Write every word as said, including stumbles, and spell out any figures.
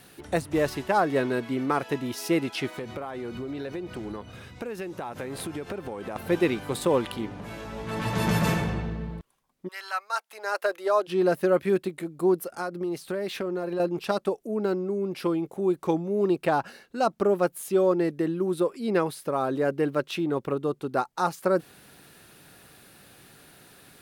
S B S Italian di martedì sedici febbraio duemilaventuno, presentata in studio per voi da Federico Solchi. Nella mattinata di oggi la Therapeutic Goods Administration ha rilanciato un annuncio in cui comunica l'approvazione dell'uso in Australia del vaccino prodotto da AstraZeneca